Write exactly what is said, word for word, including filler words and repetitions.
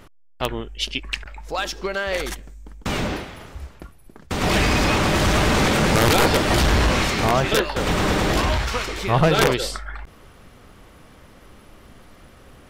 多分引き。フラッシュグレネード。ナイスナイス。